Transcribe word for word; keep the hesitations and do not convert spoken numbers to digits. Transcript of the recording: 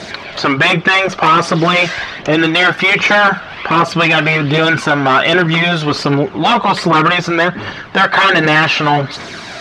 some big things possibly in the near future. Possibly going to be doing some uh, interviews with some local celebrities, and they're, they're kind of national